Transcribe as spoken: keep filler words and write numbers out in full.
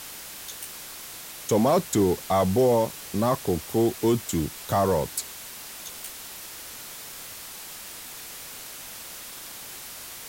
tomato abụọ n'akụkụ otu carrot,